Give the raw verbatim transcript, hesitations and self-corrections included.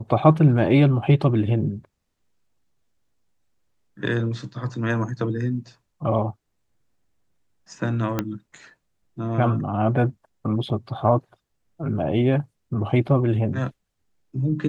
المسطحات المائية المحيطة بالهند. المسطحات المائية المحيطة بالهند. اه. استنى أقول لك. آه. كم عدد المسطحات المائية المحيطة بالهند؟ لا، ممكن